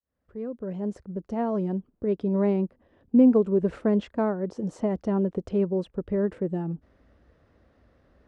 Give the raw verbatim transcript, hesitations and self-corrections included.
Preobrazhensk battalion, breaking rank, mingled with the French guards and sat down at the tables prepared for them.